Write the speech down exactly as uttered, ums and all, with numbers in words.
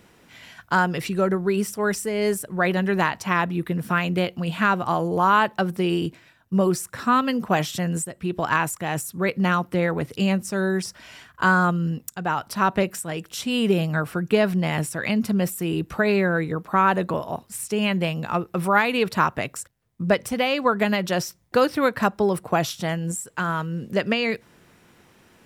Um, if you go to resources, right under that tab, you can find it. We have a lot of the most common questions that people ask us written out there with answers um, about topics like cheating or forgiveness or intimacy, prayer, your prodigal, standing, a, a variety of topics. But today we're going to just go through a couple of questions um, that may